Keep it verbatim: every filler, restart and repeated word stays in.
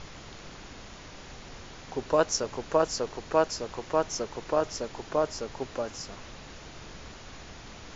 Купаться, купаться, купаться, купаться, купаться, купаться, купаться.